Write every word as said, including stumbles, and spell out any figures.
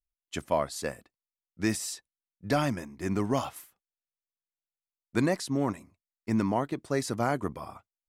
Jafar said. "This diamond in the rough." The next morning, in the marketplace of Agrabah,